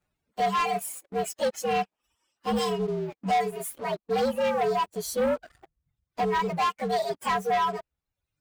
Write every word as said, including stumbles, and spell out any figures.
they had us this picture, and then there was this like laser where you have to shoot, and on the back of it, it tells where all the